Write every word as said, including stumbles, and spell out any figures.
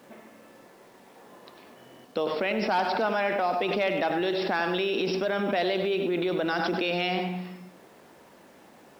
तो फ्रेंड्स, आज का हमारा टॉपिक है डब्ल्यू एच फैमिली। इस पर हम पहले भी एक वीडियो बना चुके हैं।